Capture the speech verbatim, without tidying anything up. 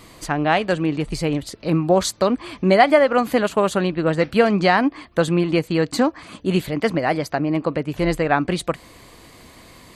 Shanghái dos mil dieciséis en Boston, medalla de bronce en los Juegos Olímpicos de Pyongyang dos mil dieciocho y diferentes medallas también en competiciones de Grand Prix. Por